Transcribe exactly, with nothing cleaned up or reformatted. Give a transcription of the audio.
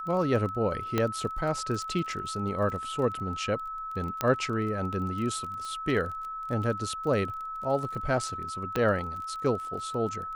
While yet a boy, he had surpassed his teachers in the art of swordsmanship, in archery, and in the use of the spear, and had displayed all the capacities of a daring and skillful soldier.